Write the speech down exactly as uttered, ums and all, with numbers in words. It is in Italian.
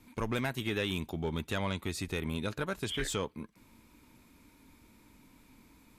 problematiche da incubo, mettiamola in questi termini. D'altra parte spesso...